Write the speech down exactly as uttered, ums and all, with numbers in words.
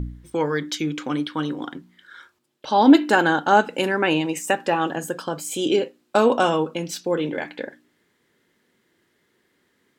forward to twenty twenty-one. Paul McDonough of Inter Miami stepped down as the club's C O O and sporting director.